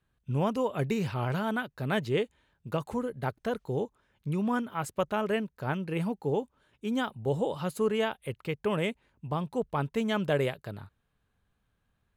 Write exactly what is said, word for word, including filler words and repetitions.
ᱱᱚᱶᱟ ᱫᱚ ᱟᱹᱰᱤ ᱦᱟᱦᱟᱲᱟ ᱟᱱᱟᱜ ᱠᱟᱱᱟ ᱡᱮ ᱜᱟᱹᱠᱷᱩᱲ ᱰᱟᱠᱛᱟᱨ ᱠᱚ ᱧᱩᱢᱟᱱ ᱦᱟᱥᱯᱟᱛᱟᱞ ᱨᱮᱱ ᱠᱟᱱ ᱨᱮᱦᱚᱸ ᱠᱚ ᱤᱧᱟᱹᱜ ᱵᱚᱦᱚᱜ ᱦᱟᱹᱥᱩ ᱨᱮᱭᱟᱜ ᱮᱴᱠᱮᱴᱚᱬᱮ ᱵᱟᱝᱠᱚ ᱯᱟᱱᱛᱮ ᱧᱟᱢ ᱫᱟᱲᱮᱭᱟᱜ ᱠᱟᱱᱟ ᱾